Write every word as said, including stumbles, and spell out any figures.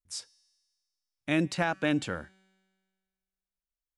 and tap Enter.